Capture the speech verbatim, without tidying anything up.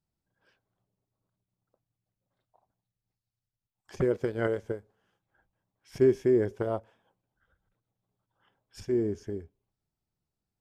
Sí, el señor ese. Sí, sí, está. Sí, sí.